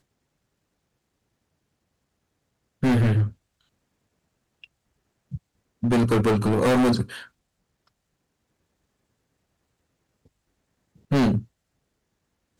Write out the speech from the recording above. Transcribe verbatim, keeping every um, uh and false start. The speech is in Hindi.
हम्म हम्म, बिल्कुल बिल्कुल। और मुझे हम्म